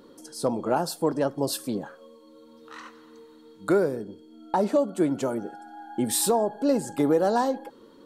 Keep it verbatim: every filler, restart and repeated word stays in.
some grass for the atmosphere. Good. I hope you enjoyed it. If so, please give it a like